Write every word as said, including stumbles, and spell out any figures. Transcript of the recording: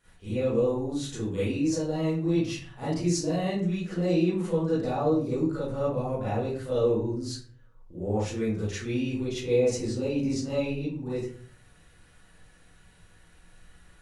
He arose to raise a language, and his land reclaim from the dull yoke of her barbaric foes, watering the tree which bears his lady's name with